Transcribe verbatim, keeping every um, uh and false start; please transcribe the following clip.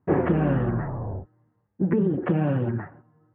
Game. The game.